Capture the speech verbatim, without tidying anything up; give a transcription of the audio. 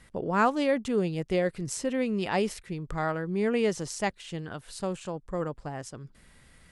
But while they are doing it, they are considering the ice cream parlor merely as a section of social protoplasm.